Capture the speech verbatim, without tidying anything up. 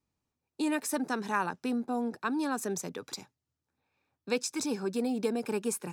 Jinak jsem tam hrála ping-pong a měla jsem se dobře. Ve čtyři hodiny jdeme k registraci.